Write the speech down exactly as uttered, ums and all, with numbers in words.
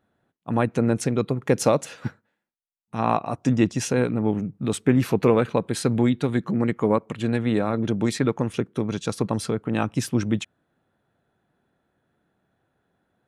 a mají tendenci jim do toho kecat a, a ty děti se, nebo dospělí fotrové chlapi se bojí to vykomunikovat, protože neví jak, protože bojí si do konfliktu, protože často tam jsou jako nějaký služby.